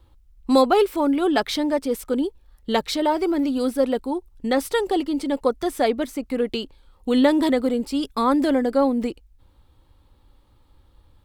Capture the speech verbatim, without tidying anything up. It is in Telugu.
మొబైల్ ఫోన్లు లక్ష్యంగా చేసుకుని లక్షలాది మంది యూజర్లకు నష్టం కలిగించిన కొత్త సైబర్ సెక్యూరిటీ ఉల్లంఘన గురించి ఆందోళనగా ఉంది.